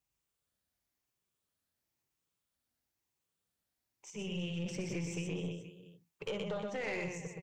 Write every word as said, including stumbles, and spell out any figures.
Sí, sí, sí, sí. Entonces,